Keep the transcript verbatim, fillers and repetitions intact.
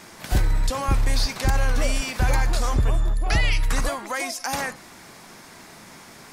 Told my bitch she gotta leave, I got company. Did the race, I had